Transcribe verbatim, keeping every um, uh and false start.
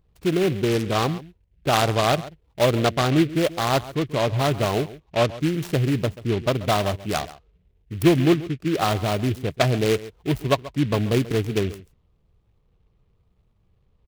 میں بیلگام، کاروار اور نپانی کے آٹھ سو چودہ گاؤں اور تین شہری بستیوں پر دعویٰ کیا جو ملک کی آزادی سے پہلے اس وقت کی بمبئی پریزیڈنسی